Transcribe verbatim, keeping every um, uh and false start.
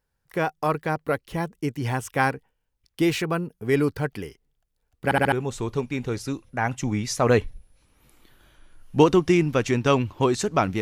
का अर्का प्रख्यात इतिहासकार Kesavan Veluthotle với một số thông tin thời sự đáng chú ý sau đây. Bộ Thông tin và Truyền thông, Hội Xuất bản Việt